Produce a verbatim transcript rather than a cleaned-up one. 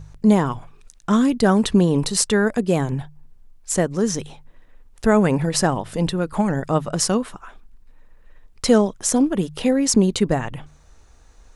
"Now, I don't mean to stir again," said Lizzie, throwing herself into a corner of a sofa, "till somebody carries me to bed."